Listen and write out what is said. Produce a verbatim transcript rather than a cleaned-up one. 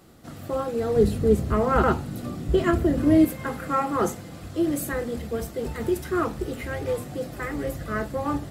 Familiar with Aurora. He often reads a car house in the sandy western. At this time, he joined his parents' hard-born